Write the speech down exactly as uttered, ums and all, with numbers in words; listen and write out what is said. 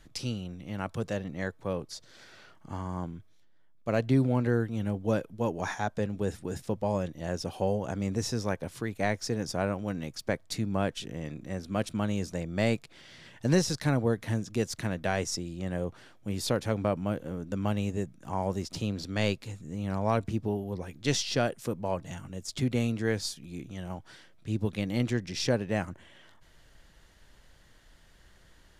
teen, and I put that in air quotes. Um, but I do wonder, you know, what, what will happen with, with football and, as a whole. I mean, this is like a freak accident, so I don't wouldn't expect too much and as much money as they make. And this is kind of where it gets kind of dicey, you know, when you start talking about mo- the money that all these teams make. You know, a lot of people would like, just shut football down. It's too dangerous. You, you know, people get injured, just shut it down.